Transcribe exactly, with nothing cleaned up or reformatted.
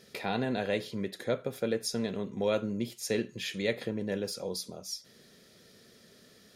Kanen erreichen mit Körperverletzungen und Morden nicht selten schwer kriminelles Ausmaß.